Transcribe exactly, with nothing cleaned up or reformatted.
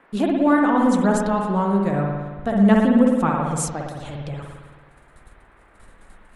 He had worn all his rust off long ago, but nothing would file his spiky head down.